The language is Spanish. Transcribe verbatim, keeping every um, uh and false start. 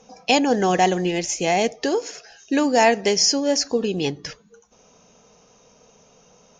en honor a la Universidad de Tufts, lugar de su descubrimiento.